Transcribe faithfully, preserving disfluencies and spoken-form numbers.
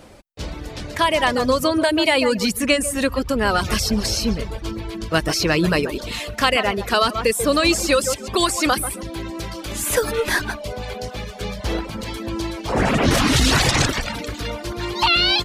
彼らの望んだ未来を実現することが私の使命。私は今より彼らに代わってその意志を執行します。そんな。